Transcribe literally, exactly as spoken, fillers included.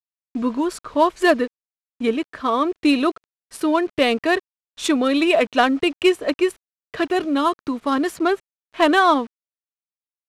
بہٕ گوس خوفزدہ ییٚلہ خام تیلُک سون ٹینکر شمٲلی اٹلانٹک کس أکس خطرناک طوفانس منٛز ہٮ۪نہٕ آو۔